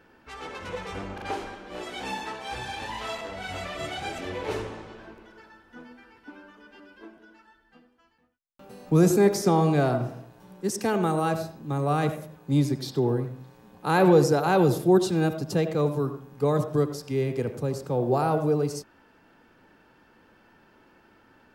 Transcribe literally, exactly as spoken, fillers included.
Well, this next song, uh, this is kind of my life, my life music story. I was, uh, I was fortunate enough to take over Garth Brooks' gig at a place called Wild Willie's.